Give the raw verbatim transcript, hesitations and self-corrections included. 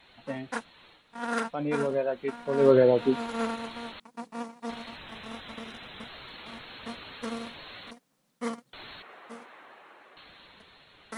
हैं, पनीर वगैरह की, छोले वगैरह की।